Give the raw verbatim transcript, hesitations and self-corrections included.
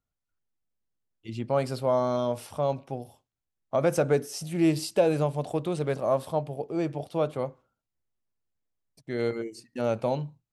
Et j'ai pas envie que ça soit un frein pour. En fait, ça peut être. Si tu les... si t'as des enfants trop tôt, ça peut être un frein pour eux et pour toi, tu vois. Parce que c'est bien d'attendre.